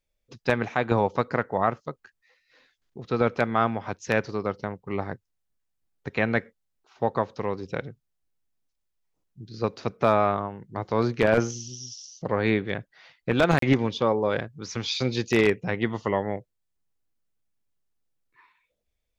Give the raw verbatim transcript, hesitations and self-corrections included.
انت بتعمل حاجة هو فاكرك وعارفك، وتقدر تعمل معاه محادثات وتقدر تعمل كل حاجة. انت كأنك في واقع افتراضي تقريبا. بالظبط. فانت هتعوز جهاز رهيب يعني، اللي انا هجيبه ان شاء الله يعني، بس مش عشان جي تي ايه، هجيبه في العموم.